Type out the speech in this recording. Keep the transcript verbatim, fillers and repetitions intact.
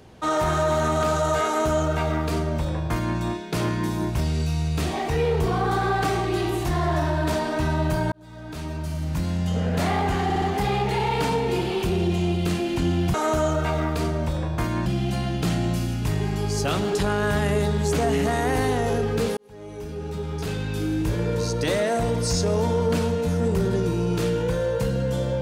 Sometimes the hand of fate is dealt so